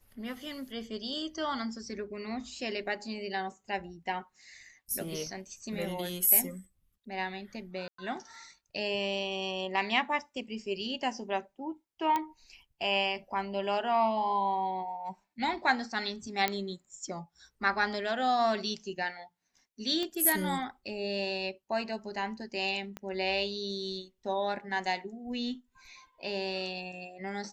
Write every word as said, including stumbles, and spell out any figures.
Il mio film preferito, non so se lo conosci, è Le pagine della nostra vita. L'ho Sì, visto tantissime volte, bellissimo. veramente bello. E la mia parte preferita soprattutto è quando loro, non quando stanno insieme all'inizio, ma quando loro litigano. Sì, Litigano e poi dopo tanto tempo lei torna da lui e